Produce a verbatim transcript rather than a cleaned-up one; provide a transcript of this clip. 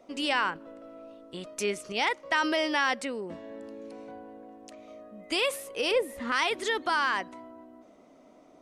India. It is near Tamil Nadu. This is Hyderabad.